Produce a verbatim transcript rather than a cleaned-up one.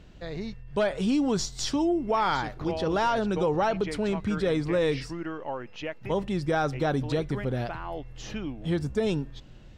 Yeah, he, but he was too wide, which allowed him to go right between P J's legs. Both these guys got ejected for that. Here's the thing.